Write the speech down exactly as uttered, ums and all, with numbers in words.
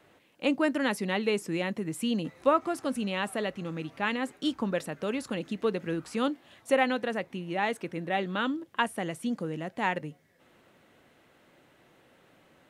Encuentro Nacional de Estudiantes de Cine, focos con cineastas latinoamericanas y conversatorios con equipos de producción serán otras actividades que tendrá el M A M hasta las cinco de la tarde.